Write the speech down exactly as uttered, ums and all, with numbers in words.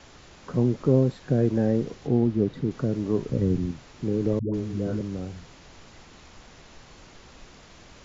không có cái này ô yo chu kan ro en nếu đó muốn làm mà